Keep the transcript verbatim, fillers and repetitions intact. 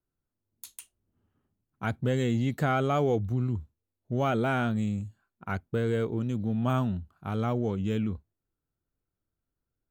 Àpẹẹrẹ ìyíká aláwọ̀ búlù wà láàárín àpẹẹrẹ onígun márùn-ún aláwọ̀ yẹ́lò.